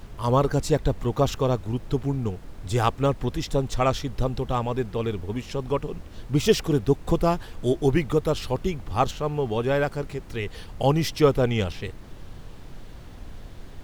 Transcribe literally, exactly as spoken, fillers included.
আমার কাছে একটা প্রকাশ করা গুরুত্বপূর্ণ যে আপনার প্রতিষ্ঠান ছাড়া সিদ্ধান্তটা আমাদের দলের ভবিষ্যৎ গঠন, বিশেষ করে দক্ষতা ও অভিজ্ঞতার সঠিক ভারসাম্য বজায় রাখার ক্ষেত্রে অনিশ্চয়তা নিয়ে আসে।